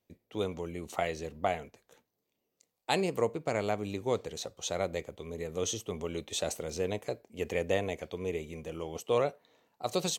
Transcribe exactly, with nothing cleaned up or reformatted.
του εμβολίου Pfizer-BioNTech. Αν η Ευρώπη παραλάβει λιγότερες από σαράντα εκατομμύρια δόσεις του εμβολίου της AstraZeneca, για τριάντα ένα εκατομμύρια γίνεται λόγος τώρα, αυτό θα